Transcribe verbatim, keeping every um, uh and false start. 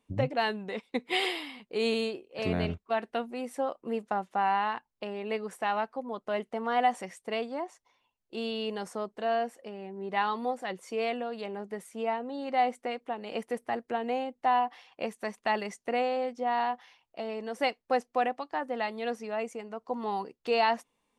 de grande. Y en el Claro. cuarto piso, mi papá eh, le gustaba como todo el tema de las estrellas y nosotras eh, mirábamos al cielo y él nos decía, mira, este plane este está el planeta, esta está la estrella, eh, no sé, pues por épocas del año nos iba diciendo como qué